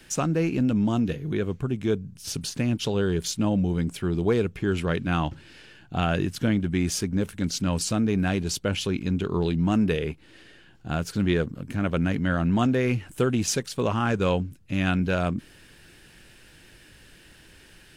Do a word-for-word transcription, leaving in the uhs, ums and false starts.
Sunday into Monday, we have a pretty good substantial area of snow moving through. The way it appears right now, uh, it's going to be significant snow Sunday night, especially into early Monday. Uh, it's going to be a, a kind of a nightmare on Monday. thirty-six for the high, though, and um,